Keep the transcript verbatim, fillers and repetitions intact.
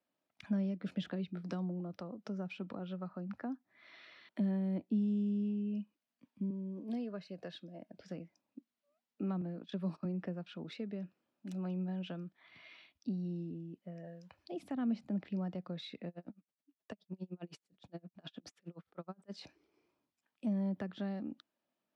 No i jak już mieszkaliśmy w domu, no to, to zawsze była żywa choinka. I, no i właśnie też my tutaj mamy żywą choinkę zawsze u siebie z moim mężem i, no i staramy się ten klimat jakoś taki minimalistyczny w naszym stylu wprowadzać. Także